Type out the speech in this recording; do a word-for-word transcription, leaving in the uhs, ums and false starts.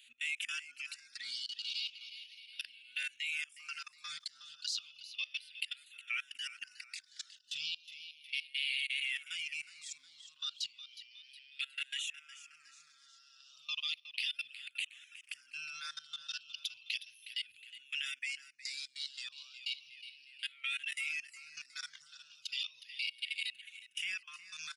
بك الكثير الذي خلقك فسواك فعدلك في أي صورة ما شاء ركبك كلا بل تكذبون بالدين وإن عليكم لحافظين كراما